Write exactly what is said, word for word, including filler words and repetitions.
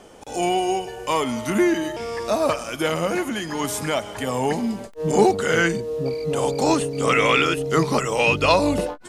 Och aldrig. Ah, det här är väl inget att snacka om. Okej, okay. Då kostar alles en charadas.